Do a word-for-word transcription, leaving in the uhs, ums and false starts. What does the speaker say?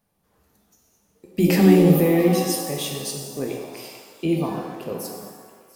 Becoming very suspicious of Blake, Avon kills him.